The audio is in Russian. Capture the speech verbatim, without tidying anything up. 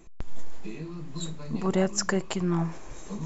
бурятское кино